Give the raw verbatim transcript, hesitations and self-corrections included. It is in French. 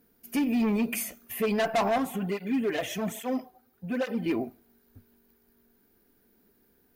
Stevie Nicks fait une apparence au début de la chanson de la vidéo.